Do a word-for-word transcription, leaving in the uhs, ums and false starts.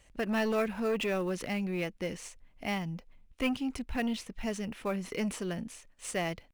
But my lord Hojo was angry at this, and, thinking to punish the peasant for his insolence, said,